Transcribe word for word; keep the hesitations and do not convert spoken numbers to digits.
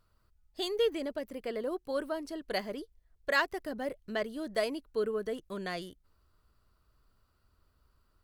హిందీ దినపత్రికలలో పూర్వాంచల్ ప్రహరీ, ప్రాత్ ఖబర్ మరియు దైనిక్ పూర్వోదయ్ ఉన్నాయి.